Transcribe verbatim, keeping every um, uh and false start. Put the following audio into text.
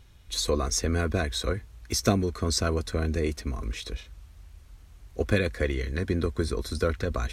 olan Semiha Berksoy, İstanbul Konservatuvarı'nda eğitim almıştır. Opera kariyerine bin dokuz yüz otuz dörtte başladı.